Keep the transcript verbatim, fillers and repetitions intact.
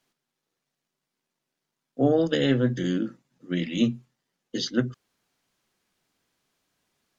All they ever do, really, is look